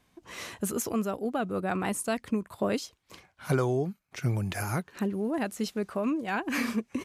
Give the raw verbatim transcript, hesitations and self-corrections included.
Es ist unser Oberbürgermeister Knut Kreuch. Hallo, schönen guten Tag. Hallo, herzlich willkommen, ja.